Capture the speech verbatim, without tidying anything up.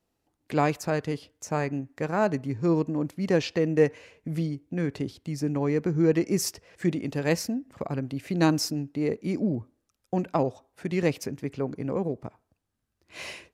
Gleichzeitig zeigen gerade die Hürden und Widerstände, wie nötig diese neue Behörde ist für die Interessen, vor allem die Finanzen der E U und auch für die Rechtsentwicklung in Europa.